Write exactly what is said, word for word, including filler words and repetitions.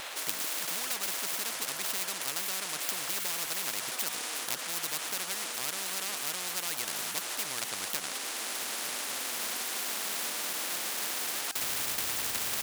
மூலவருக்கு சிறப்பு அபிஷேகம், அலங்காரம் மற்றும் தீபாராதனை நடைபெற்றது. அப்போது பக்தர்கள் அரோகரா அரோகரா என பக்தி முழக்கமிட்டனர்.